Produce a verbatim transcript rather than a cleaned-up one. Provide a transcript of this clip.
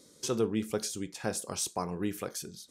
Most of the reflexes we test are spinal reflexes.